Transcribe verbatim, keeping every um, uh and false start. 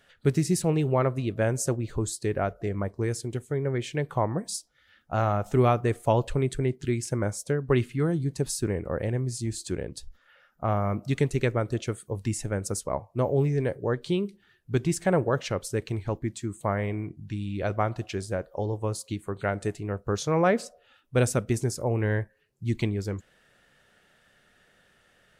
But this is only one of the events that we hosted at the Mike Loya Center for Innovation and Commerce uh, throughout the fall twenty twenty-three semester. But if you're a U T E P student or N M S U student, um, you can take advantage of, of these events as well. Not only the networking, but these kind of workshops that can help you to find the advantages that all of us give for granted in our personal lives. But as a business owner, you can use them.